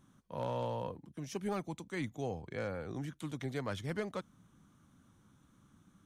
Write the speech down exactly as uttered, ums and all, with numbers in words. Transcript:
어, 좀 쇼핑할 곳도 꽤 있고, 예, 음식들도 굉장히 맛있고, 해변가